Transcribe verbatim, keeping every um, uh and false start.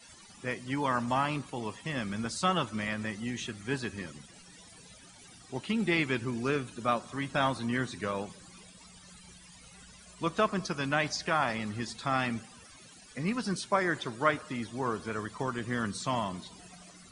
that you are mindful of him, and the Son of Man, that you should visit him. Well, King David, who lived about three thousand years ago, looked up into the night sky in his time, and he was inspired to write these words that are recorded here in Psalms.